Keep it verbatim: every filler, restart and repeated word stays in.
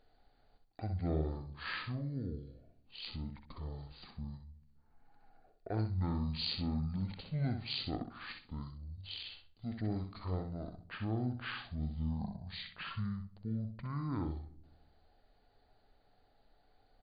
And I'm sure, said Catherine, I know so little of such things that I cannot judge whether it was cheap or dear.